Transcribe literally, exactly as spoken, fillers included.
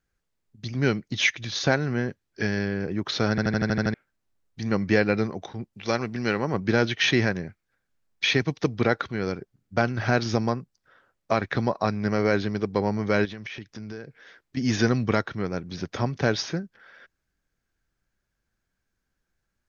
bilmiyorum içgüdüsel mi e, yoksa hani, hani- hani- hani- bilmiyorum bir yerlerden okudular mı bilmiyorum ama birazcık şey hani bir şey yapıp da bırakmıyorlar. Ben her zaman arkamı anneme vereceğim ya da babamı vereceğim şeklinde bir izlenim bırakmıyorlar bize. Tam tersi